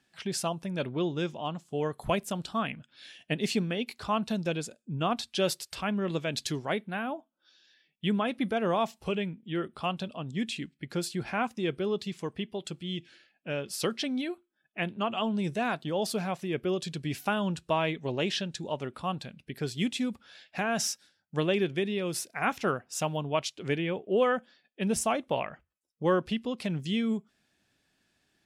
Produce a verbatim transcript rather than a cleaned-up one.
actually something that will live on for quite some time. And if you make content that is not just time relevant to right now, you might be better off putting your content on YouTube, because you have the ability for people to be uh, searching you. And not only that, you also have the ability to be found by relation to other content, because YouTube has related videos after someone watched a video or in the sidebar, where people can view